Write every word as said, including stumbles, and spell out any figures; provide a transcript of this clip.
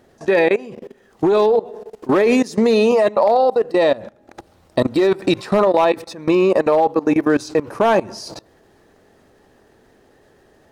day will raise me and all the dead, and give eternal life to me and all believers in Christ.